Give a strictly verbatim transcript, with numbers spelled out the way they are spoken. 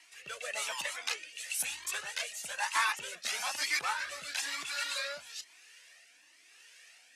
The way they comparing me. C to the H to the I N G. I think it's right over to the left.